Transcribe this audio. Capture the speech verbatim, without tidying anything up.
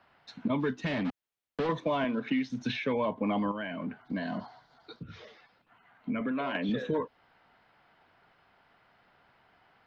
Number ten. Dwarf Lion refuses to show up when I'm around now. Number nine. The four...